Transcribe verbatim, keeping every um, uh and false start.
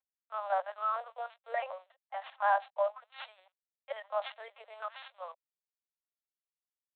The ground was blamed as far as all could see. It was the giving of smoke.